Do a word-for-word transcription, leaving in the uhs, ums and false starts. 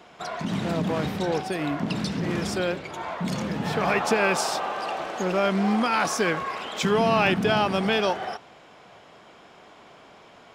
Now by fourteen, Peterson Schreitis with a massive drive down the middle.